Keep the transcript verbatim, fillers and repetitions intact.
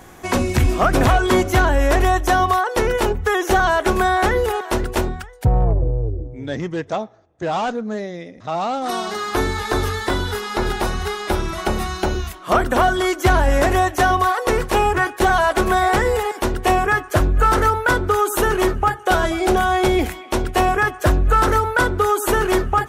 ढली जाए रे जवानी इंतजार में। नहीं बेटा, प्यार में। हाँ ढली जाए रे जवानी तेरे प्यार में। तेरे चक्कर में दूसरी पटाई नहीं, तेरे चक्कर में दूसरी